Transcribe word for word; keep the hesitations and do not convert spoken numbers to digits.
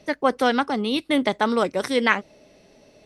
จะกลัวโจรมากกว่านี้นิดนึงแต่ตำรวจก็คือนาง